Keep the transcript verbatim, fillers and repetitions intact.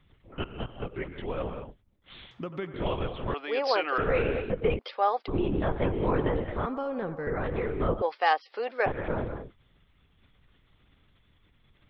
The Big twelve. The Big twelve is for the we incinerator. Want the, the Big twelve to mean nothing more than a combo number on your local fast food restaurant.